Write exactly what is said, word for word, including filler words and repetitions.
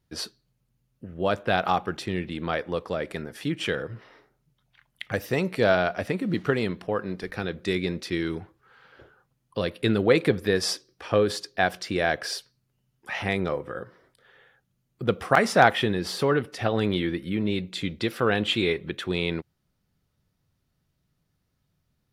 what that opportunity might look like in the future, I think uh, I think it'd be pretty important to kind of dig into, like, in the wake of this post F T X hangover, the price action is sort of telling you that you need to differentiate between